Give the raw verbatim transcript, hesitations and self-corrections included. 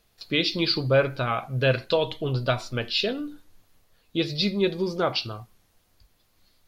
W pieśni Schuberta „Der Tod und das Mädchen” jest dziwnie dwuznaczna.